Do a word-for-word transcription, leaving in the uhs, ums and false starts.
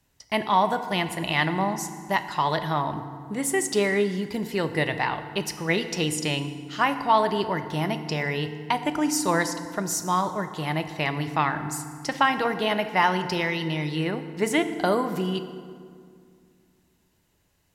and all the plants and animals that call it home. This is dairy you can feel good about. It's great tasting, high-quality organic dairy, ethically sourced from small organic family farms. To find Organic Valley Dairy near you, visit O V